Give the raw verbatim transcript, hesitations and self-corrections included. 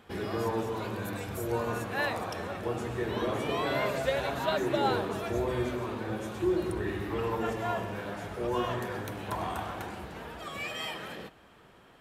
The girls on net four and five. Once again, Russell Ness, boys on nets two and three, girls on nets four and five.